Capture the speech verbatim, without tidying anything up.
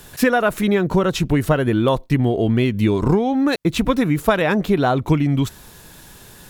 Se la raffini ancora ci puoi fare dell'ottimo o medio rum e ci potevi fare anche l'alcol industriale.